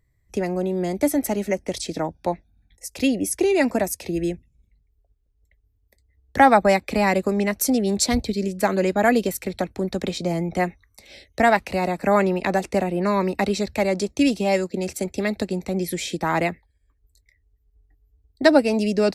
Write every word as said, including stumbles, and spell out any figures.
ti vengono in mente senza rifletterci troppo. Scrivi, scrivi e ancora scrivi. Prova poi a creare combinazioni vincenti utilizzando le parole che hai scritto al punto precedente. Prova a creare acronimi, ad alterare i nomi, a ricercare aggettivi che evochino il sentimento che intendi suscitare. Dopo che hai individuato